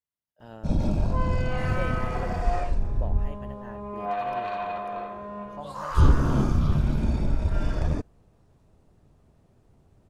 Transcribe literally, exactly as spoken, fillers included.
เอ่อ ถ้าอย่างงั้นเราบอกให้พนักงานเปลี่ยนห้องเลยนะครับห้อง ห้าสิบ